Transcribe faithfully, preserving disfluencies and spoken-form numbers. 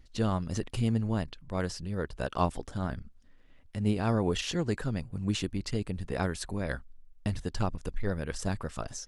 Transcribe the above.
Jom, as it came and went, brought us nearer to that awful time, and the hour was surely coming when we should be taken to the outer square, and to the top of the pyramid of sacrifice.